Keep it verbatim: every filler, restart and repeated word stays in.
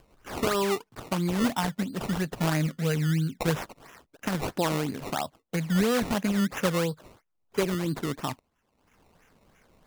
So for me, I think this is a time where you just kind of spoil yourself. If you're having trouble getting into a topic,